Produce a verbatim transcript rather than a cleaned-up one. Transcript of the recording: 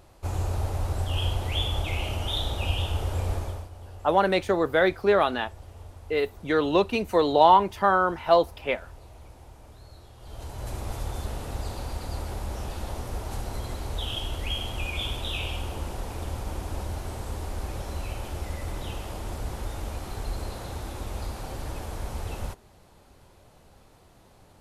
I want to make sure we're very clear on that. If you're looking for long-term health care,